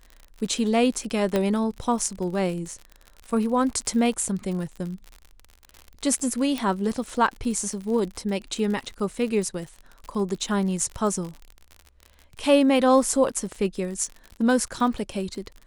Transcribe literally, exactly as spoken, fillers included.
which he laid together in all possible ways, for he wanted to make something with them. Just as we have little flat pieces of wood to make geometrical figures with, called the Chinese puzzle. Kay made all sorts of figures, the most complicated,